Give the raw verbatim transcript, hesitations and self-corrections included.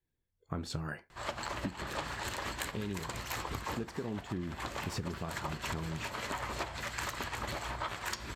I'm sorry. Anyway, let's get on to the seventy-five hard challenge.